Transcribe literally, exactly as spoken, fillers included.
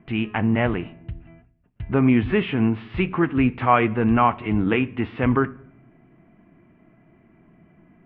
and Nelly. The musicians secretly tied the knot in late December